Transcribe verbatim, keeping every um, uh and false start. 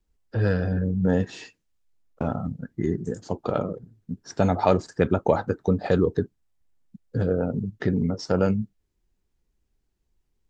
آه ماشي. آه إيه، أفكر. استنى بحاول أفتكر لك واحدة تكون حلوة كده. آه ممكن مثلا.